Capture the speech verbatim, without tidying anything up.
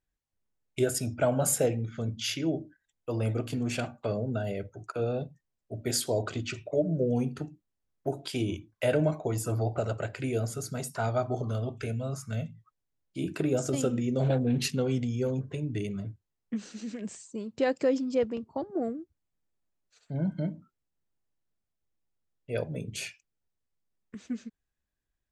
E assim, para uma série infantil, eu lembro que no Japão, na época, o pessoal criticou muito porque era uma coisa voltada para crianças, mas estava abordando temas, né, que crianças Sim. ali normalmente não iriam entender, né? Sim, pior que hoje em dia é bem comum. Uhum, realmente.